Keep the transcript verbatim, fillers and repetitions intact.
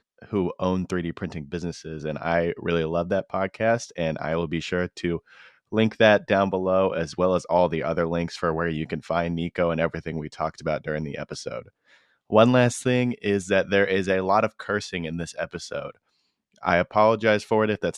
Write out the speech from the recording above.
who own three D printing businesses. And I really love that podcast, and I will be sure to link that down below, as well as all the other links for where you can find Nico and everything we talked about during the episode. One last thing is that there is a lot of cursing in this episode. I apologize for it if that's